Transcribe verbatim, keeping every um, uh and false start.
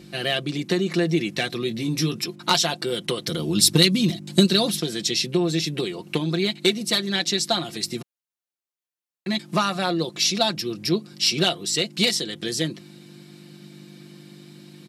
reabilitării clădirii Teatrului din Giurgiu, așa că tot răul spre bine. Între optsprezece și douăzeci și doi octombrie, ediția din acest an a festivalului va avea loc și la Giurgiu și la Ruse. Piesele prezente